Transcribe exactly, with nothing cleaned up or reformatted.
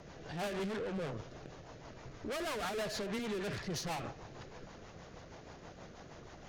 هذه الأمور ولو على سبيل الاختصار.